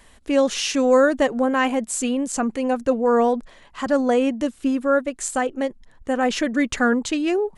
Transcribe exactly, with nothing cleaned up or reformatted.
feel sure that when I had seen something of the world, had allayed the fever of excitement, that I should return to you?